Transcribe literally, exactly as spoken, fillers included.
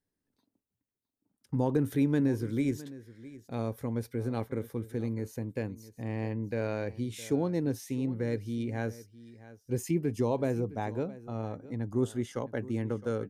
Morgan Freeman is released uh, from his prison after fulfilling his sentence, and uh, he's shown in a scene where he has received a job as a bagger uh, in a grocery shop at the end of the